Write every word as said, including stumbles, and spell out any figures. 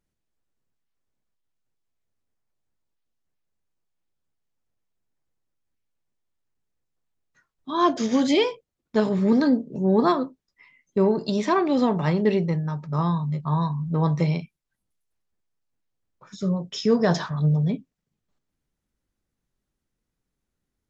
아, 누구지? 내가 워낙, 워낙, 여, 이 사람 저 사람 많이 들이댔나 보다, 내가, 너한테. 그래서 기억이 잘 안 나네?